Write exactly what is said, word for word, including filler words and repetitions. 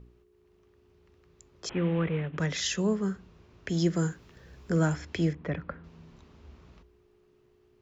Теория большого пива Главпивторг.